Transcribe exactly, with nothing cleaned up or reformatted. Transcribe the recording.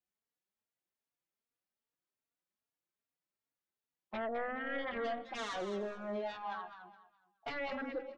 เออยังสาวอยู่เลยอ่ะเออมันคือ